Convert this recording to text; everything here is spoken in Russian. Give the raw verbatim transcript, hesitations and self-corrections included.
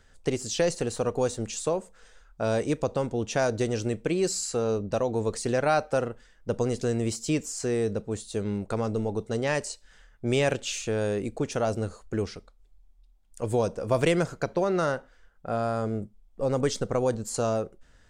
тридцать шесть или сорок восемь часов, и потом получают денежный приз, дорогу в акселератор, дополнительные инвестиции, допустим, команду могут нанять, мерч и кучу разных плюшек. Вот. Во время хакатона он обычно проводится